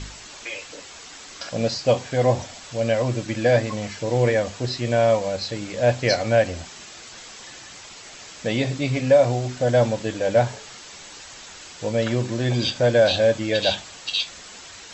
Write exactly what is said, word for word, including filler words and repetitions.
ونستغفره ونعوذ بالله من شرور أنفسنا وسيئات أعمالنا. من يهده الله فلا مضل له ومن يضلل فلا هادي له.